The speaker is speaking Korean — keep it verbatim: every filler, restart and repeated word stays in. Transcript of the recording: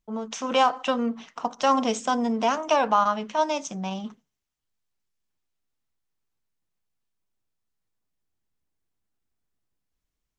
너무 두려, 좀 걱정됐었는데 한결 마음이 편해지네.